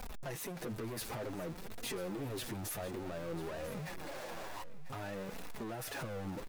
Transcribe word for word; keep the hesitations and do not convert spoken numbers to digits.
I think the biggest part of my journey has been finding my own way. I left home